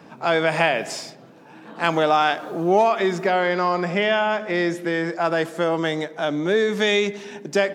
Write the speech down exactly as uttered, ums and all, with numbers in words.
overhead. And we're like, what is going on here? Is the, are they filming a movie? Deck